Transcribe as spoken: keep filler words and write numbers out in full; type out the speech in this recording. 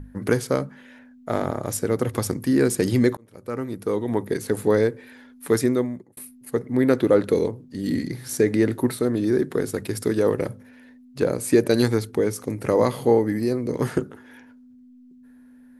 empresa a hacer otras pasantías y allí me contrataron y todo como que se fue, fue siendo, mu- fue muy natural todo y seguí el curso de mi vida y pues aquí estoy ahora, ya siete años después con trabajo, viviendo.